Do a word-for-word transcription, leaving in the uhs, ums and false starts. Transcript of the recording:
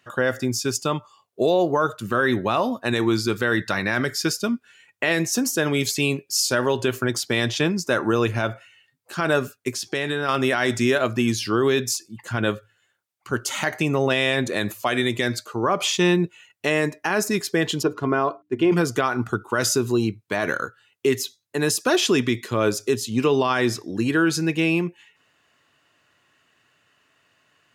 crafting system all worked very well, and it was a very dynamic system. And since then, we've seen several different expansions that really have kind of expanded on the idea of these druids kind of protecting the land and fighting against corruption. And as the expansions have come out, the game has gotten progressively better. It's and especially because it's utilized leaders in the game.